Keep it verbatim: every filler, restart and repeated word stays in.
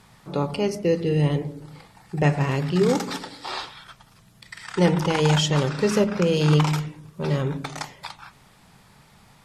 Kezdődően bevágjuk, nem teljesen a közepéig, hanem